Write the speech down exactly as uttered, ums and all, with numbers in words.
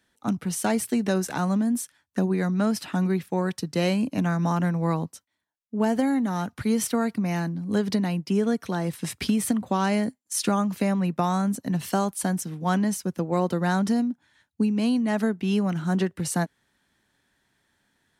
on precisely those elements that we are most hungry for today in our modern world. Whether or not prehistoric man lived an idyllic life of peace and quiet, strong family bonds, and a felt sense of oneness with the world around him, we may never be one hundred percent.